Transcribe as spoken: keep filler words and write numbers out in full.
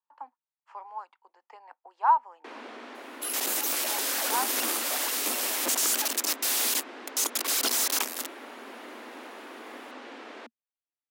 формують у дитини уявлення.